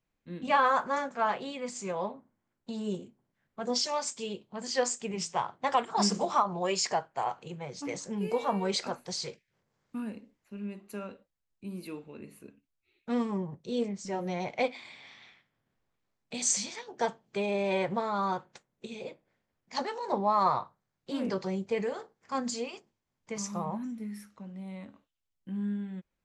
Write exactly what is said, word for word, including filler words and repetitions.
いうん。やー、なんかいいですよ。いい。私は好き。私は好きでした。なんかロースごうん。飯も美味しかったイメージあ、です。うん、ご飯も美味しかったし。あ、はい。それめっちゃいい情報です。うん、いいですよね。え、え、スリランカって、まあ、え、食べ物はイはい。ンドと似てる感じですああ、か？なんですかね。うん。